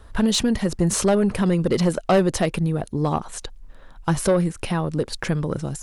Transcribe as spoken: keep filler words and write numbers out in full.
Punishment has been slow in coming, but it has overtaken you at last. I saw his coward lips tremble as I